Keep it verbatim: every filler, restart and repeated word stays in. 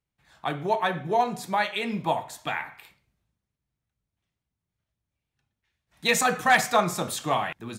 I, wa I want my inbox back. Yes, I pressed unsubscribe. There was